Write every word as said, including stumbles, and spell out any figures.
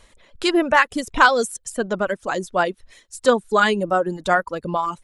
"Give him back his palace," said the butterfly's wife, still flying about in the dark like a moth.